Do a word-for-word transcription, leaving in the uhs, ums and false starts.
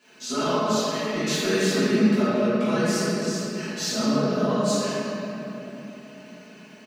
Some, especially in public places, some adults